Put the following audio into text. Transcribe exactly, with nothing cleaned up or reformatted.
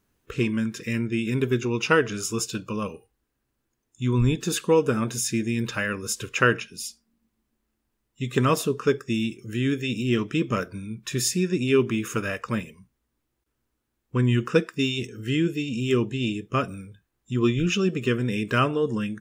payment, and the individual charges listed below. You will need to scroll down to see the entire list of charges. You can also click the View the E O B button to see the E O B for that claim. When you click the View the E O B button, you will usually be given a download link